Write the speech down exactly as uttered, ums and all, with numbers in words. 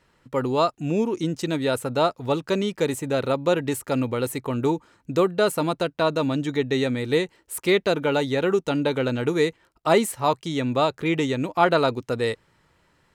ಪಡುವ ಮೂರು ಇಂಚಿನ ವ್ಯಾಸದ ವಲ್ಕನೀಕರಿಸಿದ ರಬ್ಬರ್ ಡಿಸ್ಕ್ ಅನ್ನು ಬಳಸಿಕೊಂಡು ದೊಡ್ಡ ಸಮತಟ್ಟಾದ ಮಂಜುಗೆಡ್ಡೆಯ ಮೇಲೆ ಸ್ಕೇಟರ್ಗಳ ಎರಡು ತಂಡಗಳ ನಡುವೆ ಐಸ್ ಹಾಕಿ ಎಂಬ ಕ್ರೀಡೆಯನ್ನು ಆಡಲಾಗುತ್ತದೆ.